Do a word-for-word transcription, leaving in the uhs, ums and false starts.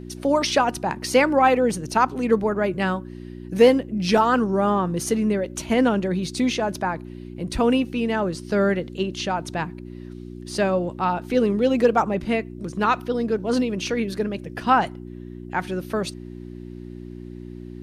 Four shots back. Sam Ryder is at the top leaderboard right now. Then Jon Rahm is sitting there at ten under. He's two shots back. And Tony Finau is third at eight shots back. So uh, feeling really good about my pick. Was not feeling good. Wasn't even sure he was going to make the cut after the first